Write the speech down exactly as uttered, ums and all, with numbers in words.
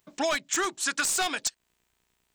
Deployed troops at the summit!